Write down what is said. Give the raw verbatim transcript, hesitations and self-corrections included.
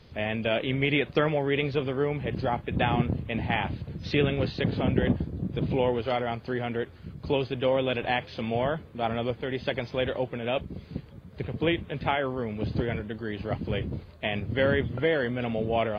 And uh, immediate thermal readings of the room had dropped it down in half. Ceiling was six hundred, the floor was right around three hundred. Closed the door, let it act some more. About another thirty seconds later, open it up. The complete entire room was three hundred degrees roughly, and very, very minimal water